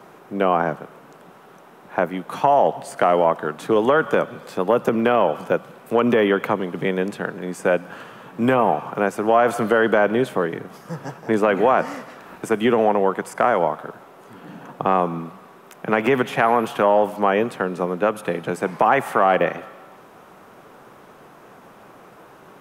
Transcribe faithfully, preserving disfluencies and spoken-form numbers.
No, I haven't. Have you called Skywalker to alert them, to let them know that one day you're coming to be an intern? And he said, no. And I said, well, I have some very bad news for you. And he's like, what? I said, you don't want to work at Skywalker. Um, and I gave a challenge to all of my interns on the dub stage. I said, by Friday,